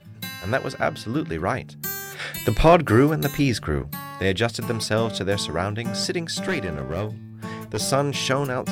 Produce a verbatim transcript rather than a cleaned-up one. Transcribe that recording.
And that was absolutely right. The pod grew and the peas grew. They adjusted themselves to their surroundings, sitting straight in a row. The sun shone out